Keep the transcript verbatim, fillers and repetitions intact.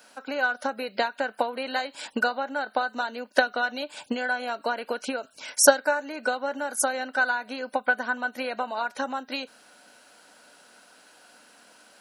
अर्थविद doctor पौडेललाई governor Padma नियुक्त गर्ने निर्णय गरेको थियो। सरकारले गभर्नर चयनका लागि उप प्रधानमन्त्री एवं अर्थमन्त्री